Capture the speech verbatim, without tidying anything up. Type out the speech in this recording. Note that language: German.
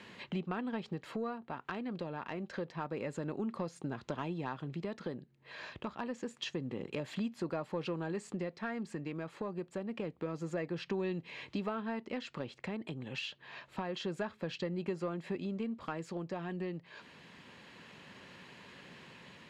Liebmann rechnet vor, bei einem Dollar Eintritt habe er seine Unkosten nach drei Jahren wieder drin. Doch alles ist Schwindel. Er flieht sogar vor Journalisten der Times, indem er vorgibt, seine Geldbörse sei gestohlen. Die Wahrheit, er spricht kein Englisch. Falsche Sachverständige sollen für ihn den Preis runterhandeln.